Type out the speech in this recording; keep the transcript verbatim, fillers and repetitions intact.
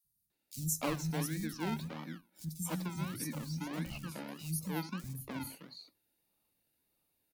Als Valide Sultan hatte sie im osmanischen Reich großen Einfluss.